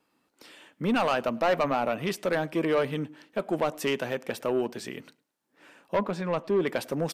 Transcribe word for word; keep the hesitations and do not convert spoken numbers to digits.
Minä laitan päivämäärän historiankirjoihin ja kuvat siitä hetkestä uutisiin. Onko sinulla tyylikästä musta